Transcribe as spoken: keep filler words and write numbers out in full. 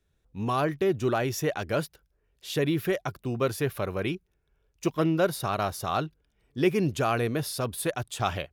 مالٹے جولائی سے اگست، شریفے اکتوبر سے فروری، چقندر سارا سال، لیکن جاڑے میں سب سے اچھا ہے۔